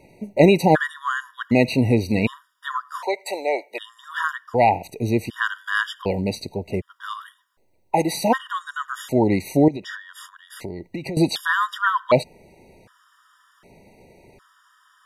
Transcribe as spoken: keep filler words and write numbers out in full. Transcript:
Anytime anyone would mention his name, they were quick to note that he knew how to graft as if he had a magical or mystical capability. I decided on the number forty for the tree of fruit because it's found throughout West